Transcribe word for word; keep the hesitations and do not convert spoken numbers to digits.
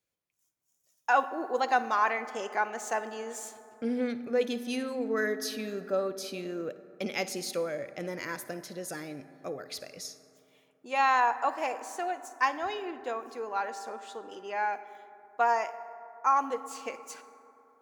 Oh, ooh, like a modern take on the seventies? Mhm, like, if you were to go to an Etsy store and then ask them to design a workspace. Yeah, okay, so it's I know you don't do a lot of social media, but on the TikTok